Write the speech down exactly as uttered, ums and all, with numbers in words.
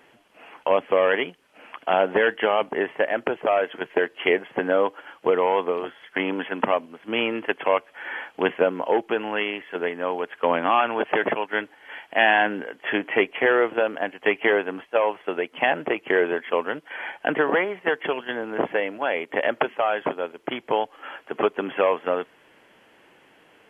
authority. Uh, their job is to empathize with their kids, to know what all those streams and problems mean, to talk with them openly so they know what's going on with their children, and to take care of them and to take care of themselves so they can take care of their children, and to raise their children in the same way, to empathize with other people, to put themselves in other